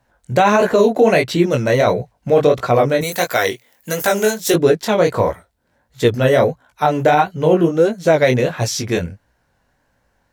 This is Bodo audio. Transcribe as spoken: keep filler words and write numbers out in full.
दाहारखौ गनायथि मोन्नायाव मदद खालामनायनि थाखाय नोंथांनो जोबोद साबायखर। जोबनायाव आं दा न' लुनो जागायनो हासिगोन।